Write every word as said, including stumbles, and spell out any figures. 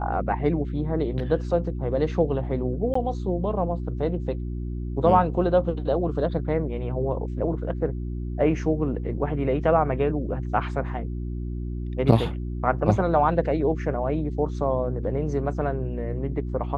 ابقى حلو فيها، لان الداتا ساينتست هيبقى ليه شغل حلو جوه مصر وبره مصر، فهي دي الفكره. مم. وطبعا كل ده في الاول وفي الاخر فاهم يعني، هو في الاول وفي الاخر اي شغل الواحد يلاقيه تبع مجاله هتبقى احسن حاجه، هي دي صح الفكره. فانت صح. مثلا لو عندك اي اوبشن او اي فرصه نبقى ننزل مثلا ندي اقتراحات